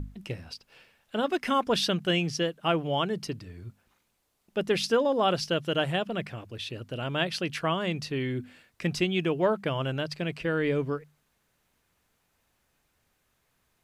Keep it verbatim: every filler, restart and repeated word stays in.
podcast. And I've accomplished some things that I wanted to do, but there's still a lot of stuff that I haven't accomplished yet that I'm actually trying to continue to work on, and that's going to carry over